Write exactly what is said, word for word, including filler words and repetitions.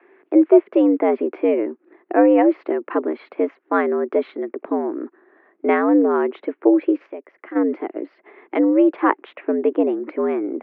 In fifteen thirty-two, Ariosto published his final edition of the poem, now enlarged to forty-six cantos and retouched from beginning to end.